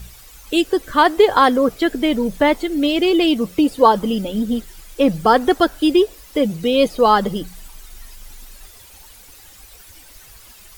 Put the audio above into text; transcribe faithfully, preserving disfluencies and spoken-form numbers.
इक खाद्य आलोचक दे रूपै च मेरे लेई रुट्टी सोआदली नेईं ही। एह् बद्ध पक्की दी ते बेसोआद ही।